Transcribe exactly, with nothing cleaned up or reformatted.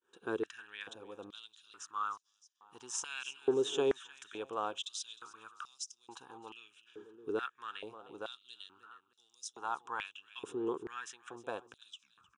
added Henrietta with a melancholy smile. It is sad and almost shameful to be obliged to say that we have passed the winter in the Louvre, without money, without linen, almost without bread, and often not rising from bed because